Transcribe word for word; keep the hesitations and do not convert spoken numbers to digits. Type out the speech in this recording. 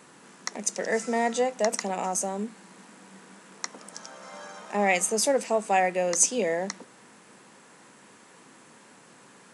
Expert Earth Magic, that's kind of awesome. Alright, so the Sword of Hellfire goes here.